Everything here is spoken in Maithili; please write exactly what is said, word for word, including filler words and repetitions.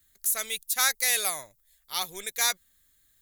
समीक्षा कयलहुँ आ हुनका